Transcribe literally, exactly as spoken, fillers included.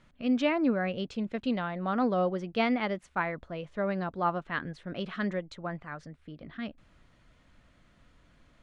In January eighteen fifty-nine, Mauna Loa was again at its fire play, throwing up lava fountains from eight hundred to one thousand feet in height.